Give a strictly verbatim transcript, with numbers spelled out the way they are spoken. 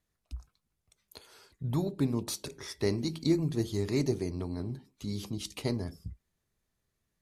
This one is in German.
Du benutzt ständig irgendwelche Redewendungen, die ich nicht kenne.